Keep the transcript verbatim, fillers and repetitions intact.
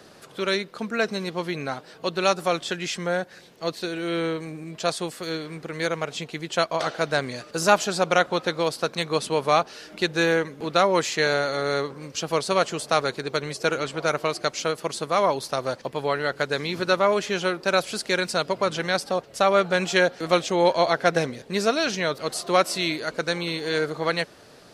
w której kompletnie nie powinna. Od lat walczyliśmy, od y, czasów y, premiera Marcinkiewicza o Akademię. Zawsze zabrakło tego ostatniego słowa. Kiedy udało się y, przeforsować ustawę, kiedy pani minister Elżbieta Rafalska przeforsowała ustawę o powołaniu Akademii, wydawało się, że teraz wszystkie ręce na pokład, że miasto całe będzie walczyło o Akademię. Niezależnie od, od sytuacji Akademii Wychowania